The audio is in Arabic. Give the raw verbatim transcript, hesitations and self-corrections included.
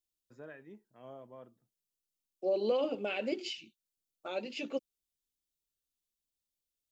الزرع دي اه برضه والله ما عادتش ما عادتش قصة.